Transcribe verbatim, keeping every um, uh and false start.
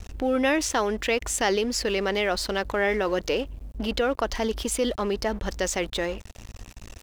পূৰ্ণাৰ soundtrack Salim ছুলেমানে ৰচনা কৰাৰ লগতে গীতৰ কথা লিখিছিল অমিতাভ ভট্টাচাৰ্যই।